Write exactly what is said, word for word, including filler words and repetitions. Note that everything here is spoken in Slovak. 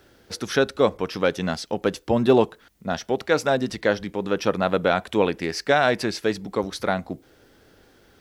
To všetko, počúvajte nás opäť v pondelok. Náš podcast nájdete každý podvečer na webe Aktuality bodka es ká aj cez facebookovú stránku.